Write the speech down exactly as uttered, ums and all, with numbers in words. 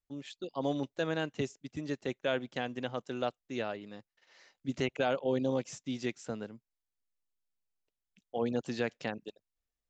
olmuştu ama muhtemelen test bitince tekrar bir kendini hatırlattı ya yine. Bir tekrar oynamak isteyecek sanırım. Oynatacak kendini.